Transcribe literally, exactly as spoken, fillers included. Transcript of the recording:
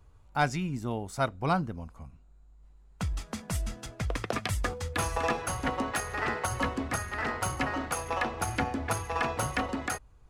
عزیز و سربلندمان کن.